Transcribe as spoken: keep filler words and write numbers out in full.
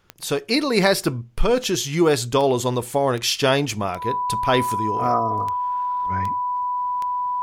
So Italy has to purchase U S dollars on the foreign exchange market to pay for the oil. Oh, right.